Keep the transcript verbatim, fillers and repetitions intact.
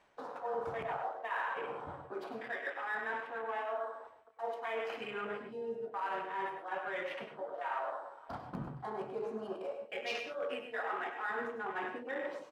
Hold like up that way, which can hurt your arm after a while. I try to use the bottom as leverage to pull it out. And it gives me, it, it makes it a little easier on my arms and on my fingers.